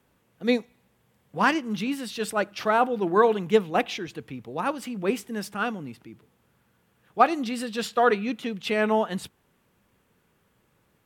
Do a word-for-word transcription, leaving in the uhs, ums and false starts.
I mean, why didn't Jesus just like travel the world and give lectures to people? Why was he wasting his time on these people? Why didn't Jesus just start a YouTube channel and